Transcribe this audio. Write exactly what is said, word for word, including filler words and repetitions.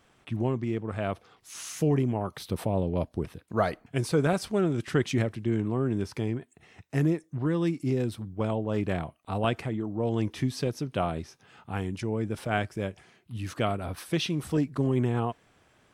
You want to be able to have forty marks to follow up with it. Right. And so that's one of the tricks you have to do and learn in this game. And it really is well laid out. I like how you're rolling two sets of dice. I enjoy the fact that you've got a fishing fleet going out.